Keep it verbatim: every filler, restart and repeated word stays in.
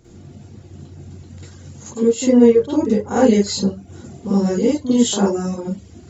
включи на ютубе алексин малолетние шалавы